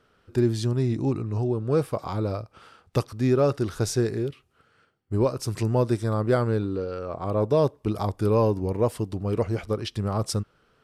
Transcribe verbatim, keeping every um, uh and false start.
التلفزيونية يقول إنه هو موافق على تقديرات الخسائر. بوقت سنة الماضي كان عم بيعمل عرضات بالاعتراض والرفض وما يروح يحضر اجتماعات سنة